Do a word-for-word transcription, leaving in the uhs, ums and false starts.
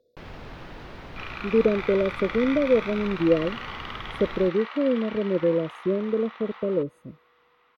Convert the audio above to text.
Durante la Segunda Guerra Mundial se produjo una remodelación de la fortaleza.